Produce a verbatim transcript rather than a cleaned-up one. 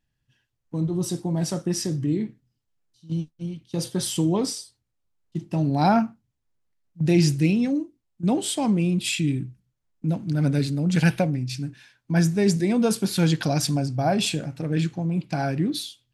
quando você começa a perceber que, que as pessoas que estão lá desdenham não somente, não, na verdade não diretamente, né? Mas desdenham das pessoas de classe mais baixa através de comentários